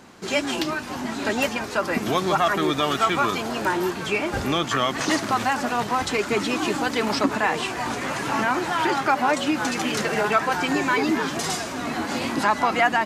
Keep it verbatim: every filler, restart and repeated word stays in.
Dzieci, to nie wiem co będzie. What will happen without children? Roboty nie ma nigdzie. No job. Wszystko bezrobocie i te dzieci chodzą i muszą kraść. No, wszystko chodzi i roboty nie ma nigdzie. Zapowiada